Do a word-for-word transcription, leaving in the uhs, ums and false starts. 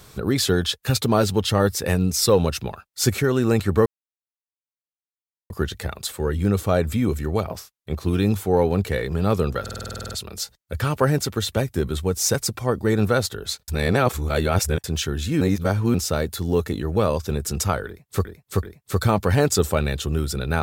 research, customizable charts, and so much more. Securely link your brokerage accounts for a unified view of your wealth, including four oh one k and other investments. A comprehensive perspective is what sets apart great investors. It ensures you need insight to look at your wealth in its entirety. For, for, for comprehensive financial news and analysis,